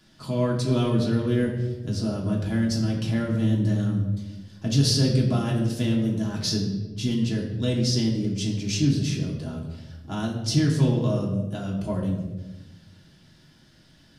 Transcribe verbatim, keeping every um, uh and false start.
car two hours earlier as uh, my parents and I caravan down. I just said goodbye to the family docs and Ginger, Lady Sandy of Ginger. She was a show dog. Uh, tearful uh, uh, parting.